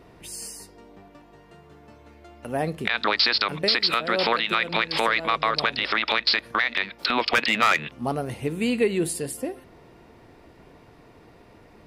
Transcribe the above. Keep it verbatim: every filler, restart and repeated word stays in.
ranking. Android system six forty-nine point four eight map R twenty-three point six ranking two of twenty-nine. మనం హెవీగా use చేస్తే